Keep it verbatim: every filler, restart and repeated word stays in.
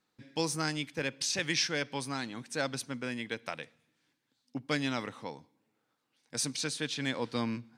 poznání, které převyšuje poznání. On chce, aby jsme byli někde tady. Úplně na vrcholu. Já jsem přesvědčený o tom,